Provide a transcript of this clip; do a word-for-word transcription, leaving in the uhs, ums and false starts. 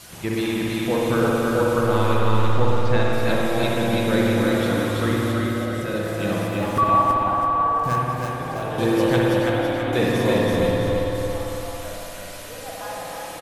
Give me four for four for nine, four for ten, seven, eight, and be ready for each number three, three, instead of, you know, you know, it's kind of, kind of, it's, it's,